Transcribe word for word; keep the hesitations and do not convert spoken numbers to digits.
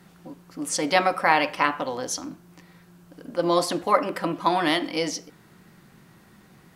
let's say, democratic capitalism, the most important component is